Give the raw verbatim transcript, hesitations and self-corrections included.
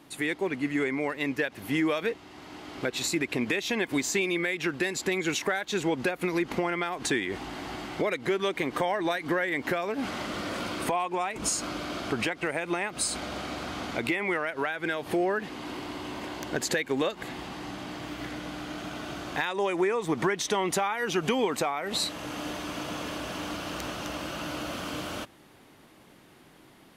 this vehicle to give you a more in-depth view of it. Let you see the condition. If we see any major dents, dings, or scratches, we'll definitely point them out to you. What a good looking car, light gray in color. Fog lights, projector headlamps. Again, we are at Ravenel Ford. Let's take a look. Alloy wheels with Bridgestone tires or Dueler tires.